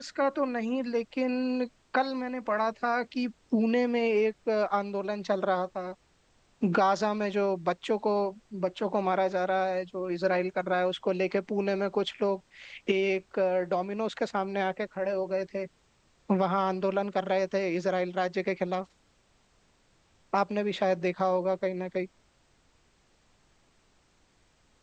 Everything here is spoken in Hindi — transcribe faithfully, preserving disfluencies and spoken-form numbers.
इसका तो नहीं, लेकिन कल मैंने पढ़ा था कि पुणे में एक आंदोलन चल रहा था। गाजा में जो बच्चों को बच्चों को मारा जा रहा है, जो इसराइल कर रहा है, उसको लेके पुणे में कुछ लोग एक डोमिनोज के सामने आके खड़े हो गए थे। वहां आंदोलन कर रहे थे इसराइल राज्य के खिलाफ। आपने भी शायद देखा होगा कहीं ना कहीं।